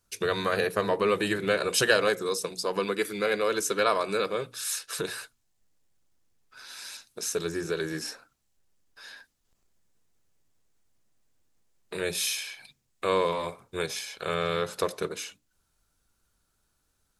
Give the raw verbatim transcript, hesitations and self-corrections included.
مش مجمع يعني، فاهم؟ عقبال ما بيجي في دماغي، انا بشجع يونايتد اصلا، بس عقبال ما جه في دماغي ان هو لسه بيلعب عندنا، فاهم؟ بس لذيذه لذيذه. ماشي. اه ماشي، آه اخترت يا باشا.